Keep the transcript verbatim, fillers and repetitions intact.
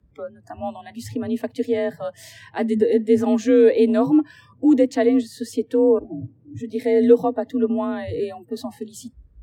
notamment dans l'industrie manufacturière, a des, des enjeux énormes, ou des challenges sociétaux. Je dirais l'Europe à tout le moins, et on peut s'en féliciter.